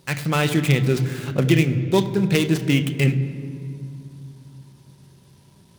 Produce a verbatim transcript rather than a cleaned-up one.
Maximize your chances of getting booked and paid to speak in